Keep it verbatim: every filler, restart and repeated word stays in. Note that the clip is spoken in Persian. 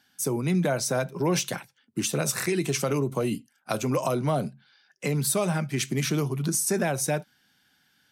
سه و نیم درصد رشد کرد، بیشتر از خیلی کشور اروپایی از جمله آلمان. امسال هم پیش بینی شده حدود سه درصد